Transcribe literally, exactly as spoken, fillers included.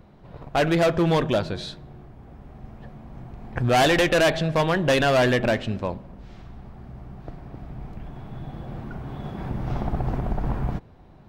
and we have two more classes. Validator action form and Dyna validator action form.